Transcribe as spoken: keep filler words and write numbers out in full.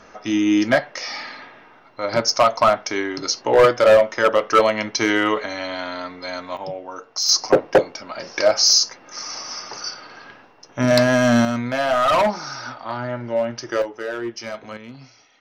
the neck, a headstock clamp to this board that I don't care about drilling into, and then the whole works clamped into my desk. And now I am going to go very gently